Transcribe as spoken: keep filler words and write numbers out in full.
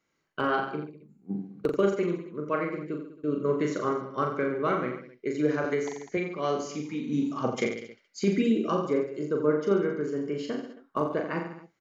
Uh, the first thing important thing to, to notice on on-prem environment is you have this thing called C P E object. C P E object is the virtual representation of the act